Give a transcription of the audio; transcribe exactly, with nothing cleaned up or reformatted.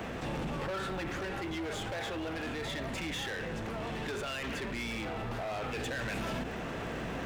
personally printing you a special limited edition t-shirt designed to be uh, determined.